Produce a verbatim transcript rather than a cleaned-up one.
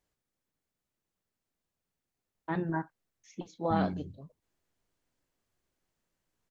anak siswa hmm. gitu.